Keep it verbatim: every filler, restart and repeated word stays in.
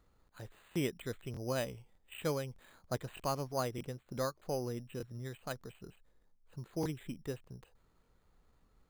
I see it drifting away, showing like a spot of light against the dark foliage of the near cypresses, some forty feet distant.